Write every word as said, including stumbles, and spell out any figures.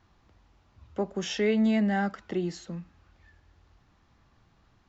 покушение на актрису